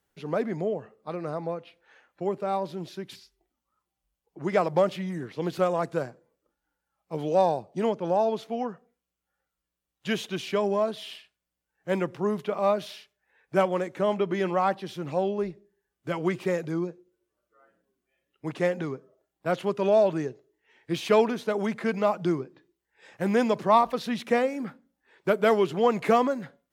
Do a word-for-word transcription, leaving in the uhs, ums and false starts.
or maybe more. I don't know how much. four thousand six. We got a bunch of years. Let me say it like that. Of law. You know what the law was for? Just to show us and to prove to us that when it comes to being righteous and holy, that we can't do it. We can't do it. That's what the law did. It showed us that we could not do it. And then the prophecies came that there was one coming